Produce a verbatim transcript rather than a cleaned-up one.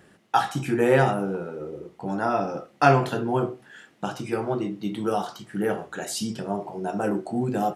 articulaires euh, qu'on a à l'entraînement, particulièrement des, des douleurs articulaires classiques, hein, quand on a mal au coude, hein,